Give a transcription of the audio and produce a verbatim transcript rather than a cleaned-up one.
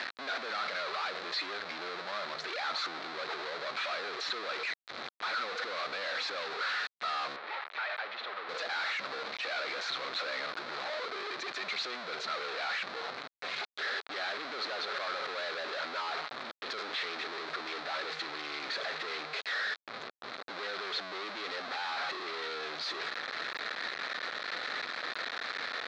Now, they're not going to arrive this year, either of them are, unless they absolutely light the world on fire. It's still like, I don't know what's going on there. So, um, I, I just don't know what's actionable in the chat, I guess is what I'm saying. I don't think it's, it's interesting, but it's not really actionable. Yeah, I think those guys are far enough away that I'm not, it doesn't change anything for me in Dynasty Leagues. I think where there's maybe an impact is if